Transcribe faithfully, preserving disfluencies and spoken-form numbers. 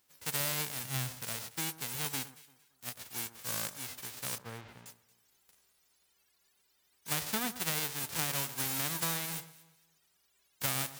today and asked that I speak, and he'll be next week for our Easter celebration. My sermon today is entitled Remembering God's